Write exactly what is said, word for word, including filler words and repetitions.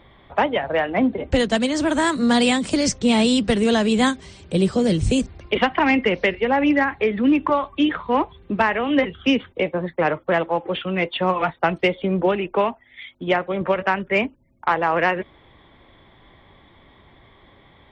batalla, realmente. Pero también es verdad, María Ángeles, que ahí perdió la vida el hijo del Cid. Exactamente, perdió la vida el único hijo varón del Cid. Entonces, claro, fue algo, pues un hecho bastante simbólico y algo importante a la hora de